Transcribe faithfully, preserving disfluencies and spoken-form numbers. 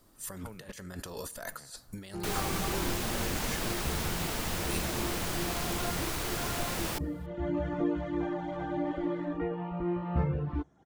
from detrimental effects, mainly from